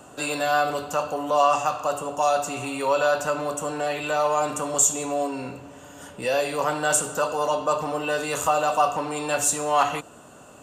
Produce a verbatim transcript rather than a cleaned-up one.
الذين آمنوا اتقوا الله حق تقاته ولا تموتن إلا وأنتم مسلمون يا أيها الناس اتقوا ربكم الذي خلقكم من نفس واحدة